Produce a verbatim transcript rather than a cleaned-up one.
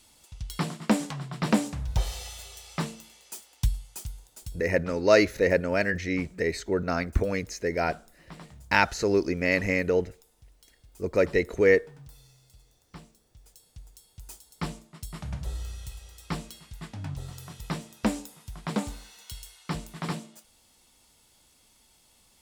They had no life. They had no energy. They scored nine points. They got absolutely manhandled. Looked like they quit.